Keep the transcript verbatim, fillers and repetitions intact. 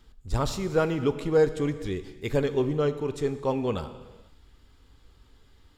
ঝাঁসির রানি লক্ষ্মীবাঈয়ের চরিত্রে এখানে অভিনয় করছেন কঙ্গনা।